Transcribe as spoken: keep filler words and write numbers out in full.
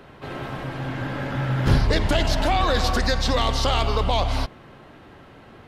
It takes courage to get you outside of the bar.